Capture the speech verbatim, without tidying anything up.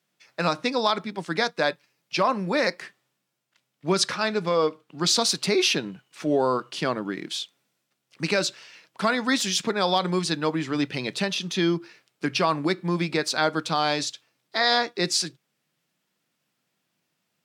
And I think a lot of people forget that John Wick was kind of a resuscitation for Keanu Reeves, because Keanu Reeves was just putting out a lot of movies that nobody's really paying attention to. The John Wick movie gets advertised. Eh, it's a